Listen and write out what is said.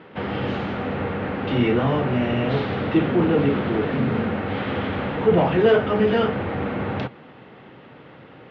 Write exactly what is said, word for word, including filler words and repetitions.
กี่รอบแล้วที่พูดเรื่องนี้กับครูครูบอกให้เลิกก็ไม่เลิก